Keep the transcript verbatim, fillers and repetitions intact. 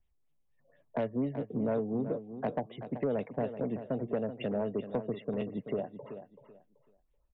Aziz Maoub a participé à la création du Syndicat national des professionnels du théâtre.